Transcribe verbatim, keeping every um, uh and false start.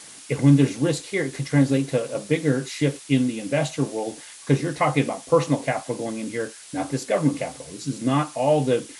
And when there's risk here, it could translate to a bigger shift in the investor world, because you're talking about personal capital going in here, not this government capital. This is not all the